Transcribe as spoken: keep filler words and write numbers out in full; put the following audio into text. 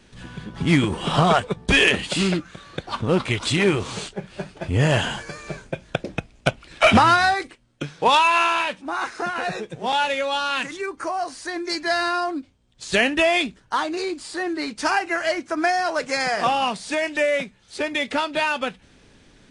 You hot bitch. Look at you. Yeah. Mike! What? Mike! What do you want? Can you call Cindy down? Cindy? I need Cindy. Tiger ate the mail again. Oh, Cindy. Cindy, come down, but...